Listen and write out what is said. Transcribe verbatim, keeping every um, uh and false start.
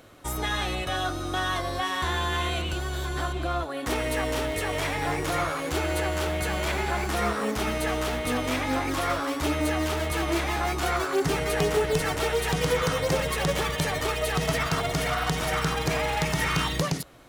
Night of my life, I'm going in, I'm going in, I'm going in, I'm going in, I'm going in.